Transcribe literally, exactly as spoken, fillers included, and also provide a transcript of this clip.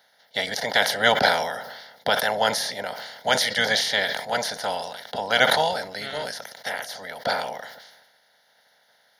Yeah, you think that's real power. But then once, you know, once you do this shit, once it's all like political and legal, it's like, that's real power.